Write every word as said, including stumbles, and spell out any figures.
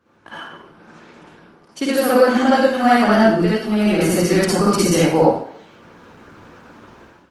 티주석은 한반도 평화에 관한 우리 대통령의 메시지를 적극 지지했고